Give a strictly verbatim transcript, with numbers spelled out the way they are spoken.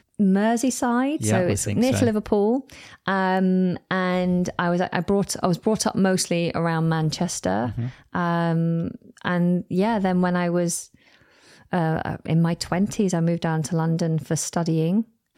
Merseyside, yeah, so it's near so. to Liverpool. Um, and I was I brought I was brought up mostly around Manchester. Mm-hmm. Um, and yeah, then when I was uh, in my twenties, I moved down to London for studying.